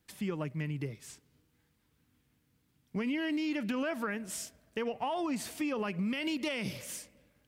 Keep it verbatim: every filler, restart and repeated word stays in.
feel like many days. When you're in need of deliverance, it will always feel like many days